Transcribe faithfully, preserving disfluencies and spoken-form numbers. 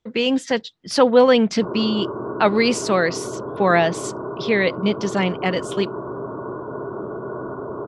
for being such so willing to be a resource for us here at Knit Design Edit Sleep.